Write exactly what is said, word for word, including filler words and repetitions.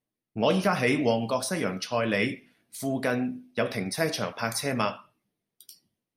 我依家喺旺角西洋菜里，附近有停車場泊車嗎